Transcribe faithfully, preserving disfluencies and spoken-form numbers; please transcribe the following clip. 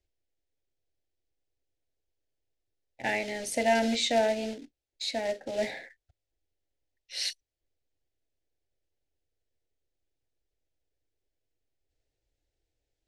Aynen. Selami Şahin şarkıları.